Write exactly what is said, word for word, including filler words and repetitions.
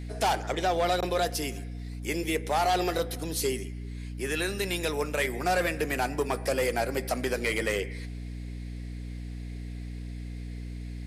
அப்படிதான் உலகம் பூரா செய்தி, இந்திய பாராளுமன்றத்துக்கும் செய்தி. இதிலிருந்து நீங்கள் ஒன்றை உணர வேண்டும் என் அன்பு மக்களே, என் அருமை தம்பி தங்கைகளே.